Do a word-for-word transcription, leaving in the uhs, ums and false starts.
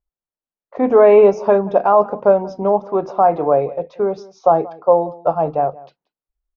Coudray is home to Al Capone's Northwoods Hideaway, a tourist site called The Hideout.